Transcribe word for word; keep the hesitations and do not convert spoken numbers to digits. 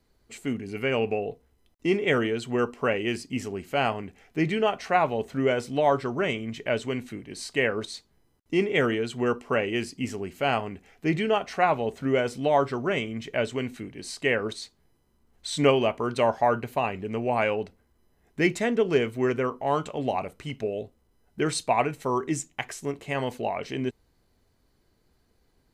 food is available. In areas where prey is easily found, they do not travel through as large a range as when food is scarce. In areas where prey is easily found, they do not travel through as large a range as when food is scarce. Snow leopards are hard to find in the wild. They tend to live where there aren't a lot of people. Their spotted fur is excellent camouflage in the